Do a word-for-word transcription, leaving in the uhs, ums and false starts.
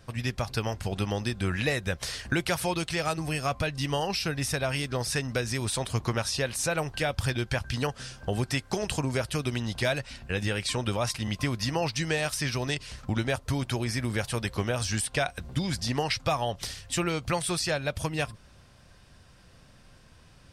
du département pour demander de l'aide. Le carrefour de Cléra n'ouvrira pas le dimanche. Les salariés de l'enseigne basée au centre commercial Salanca près de Perpignan ont voté contre l'ouverture dominicale. La direction devra se limiter au dimanche du maire, ces journées où le maire peut autoriser l'ouverture des commerces jusqu'à douze dimanches par an. Sur le plan social, la première